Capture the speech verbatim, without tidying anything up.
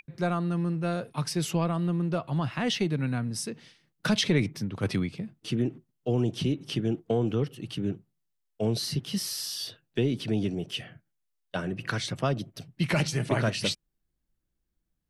anlamında, aksesuar anlamında ama her şeyden önemlisi kaç kere gittin Ducati Week'e? iki bin on iki, iki bin on dört, iki bin on sekiz ve iki bin yirmi iki. Yani birkaç defa gittim. Birkaç defa birkaç gittim.